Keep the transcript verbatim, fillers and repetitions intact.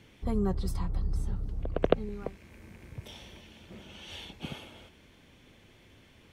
thing that just happened. So anyway.